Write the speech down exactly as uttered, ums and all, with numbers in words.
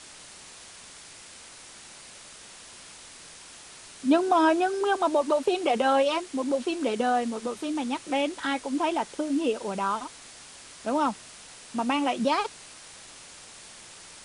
nhưng mà nhưng nhưng mà một bộ phim để đời em, một bộ phim để đời, một bộ phim mà nhắc đến ai cũng thấy là thương hiệu ở đó, đúng không, mà mang lại giá